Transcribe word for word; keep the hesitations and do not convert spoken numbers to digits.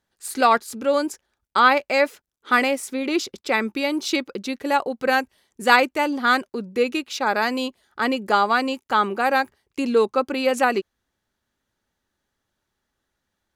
Slottsbrons if हाणें Swedish championship जिखल्या उपरांत जायत्या ल्हान उद्देगीक शारांनी आनी गांवांनी कामगारांक ती लोकप्रिय जाली.